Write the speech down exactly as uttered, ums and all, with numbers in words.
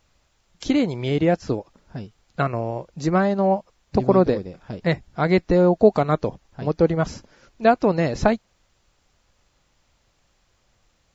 綺麗に見えるやつを、はい、あの、自前のところで、ではい、え、上げておこうかなと思っております。はい、で、あとね、最